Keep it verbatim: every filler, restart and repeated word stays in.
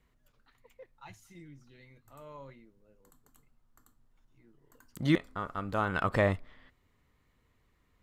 I see who's doing. Oh, you little. You. Little. You. I'm done. Okay.